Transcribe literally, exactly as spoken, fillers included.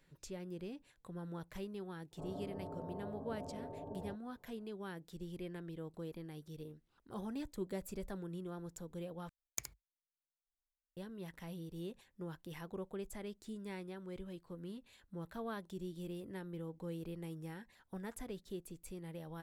Kauntĩ ya Nyeri kuma mwaka-inĩ wa ngiri igĩrĩ na ikũmi na mũgwanja nginya mwaka-inĩ wa ngiri igĩrĩ na mĩrongo ĩrĩ na igĩrĩ. Oho nĩ atungatire ta mũnini wa mũtongoria wa ya mĩaka ĩrĩ no akĩhagũrwo kũrĩ tarĩki inyanya mweri wa ikũmi mwaka wa ngiri igĩrĩ na mĩrongo ĩrĩ na inya ona tarĩki ĩtĩtĩna rĩa